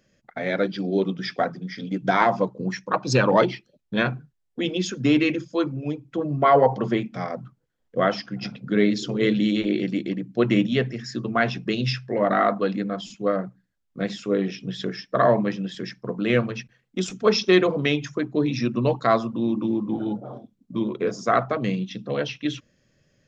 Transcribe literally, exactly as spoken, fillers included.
a Era de Ouro dos quadrinhos lidava com os próprios heróis, né? O início dele ele foi muito mal aproveitado. Eu acho que o Dick Grayson ele, ele, ele poderia ter sido mais bem explorado ali na sua, nas suas, nos seus traumas, nos seus problemas. Isso posteriormente foi corrigido no caso do... do, do, do exatamente. Então, eu acho que isso